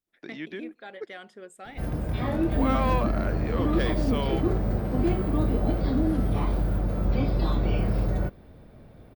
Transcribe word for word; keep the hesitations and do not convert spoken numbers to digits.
that you do? You've got it down to a science. Well, uh, okay, so